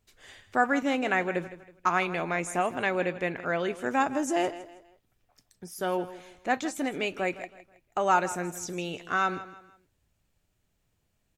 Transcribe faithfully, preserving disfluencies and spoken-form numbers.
for everything. And I would have, I know myself, and I would have been early for that visit. So that just didn't make like a lot of sense to me. Um,